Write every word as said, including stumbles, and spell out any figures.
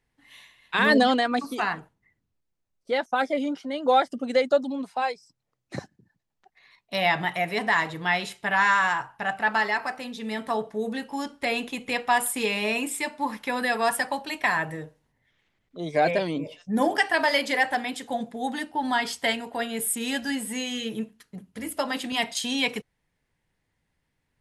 Ah, não, né? Mas que, que é fácil a gente nem gosta, porque daí todo mundo faz. É, é verdade, mas para para trabalhar com atendimento ao público tem que ter paciência, porque o negócio é complicado. Exatamente. Nunca trabalhei diretamente com o público, mas tenho conhecidos e, e principalmente minha tia, que